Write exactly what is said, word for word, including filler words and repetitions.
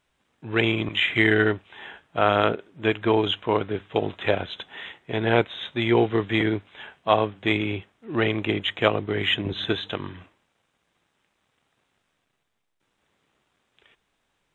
range here uh, that goes for the full test. And that's the overview of the rain gauge calibration system.